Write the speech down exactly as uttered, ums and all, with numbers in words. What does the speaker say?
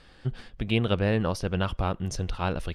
begehen Rebellen aus der benachbarten Zentralafrikanischen